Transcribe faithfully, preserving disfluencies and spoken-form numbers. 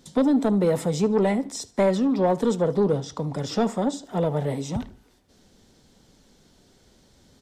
Es poden també afegir bolets, pèsols o altres verdures, com carxofes, a la barreja.